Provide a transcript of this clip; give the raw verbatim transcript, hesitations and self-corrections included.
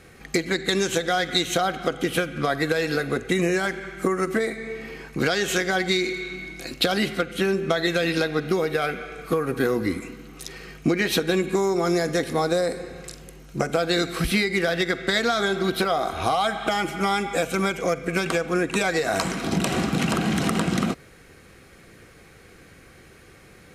इसमें केंद्र सरकार की साठ प्रतिशत भागीदारी लगभग तीन हजार करोड़ रुपए, राज्य सरकार की चालीस प्रतिशत भागीदारी लगभग दो हजार करोड़ रुपए होगी। मुझे सदन को माननीय अध्यक्ष महोदय बताते हुए खुशी है कि राज्य का पहला व दूसरा heart transplant SMH hospital Jaipur में किया गया है।